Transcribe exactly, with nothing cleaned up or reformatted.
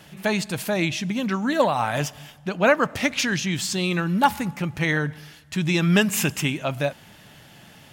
face to face, you begin to realize that whatever pictures you've seen are nothing compared to the immensity of that.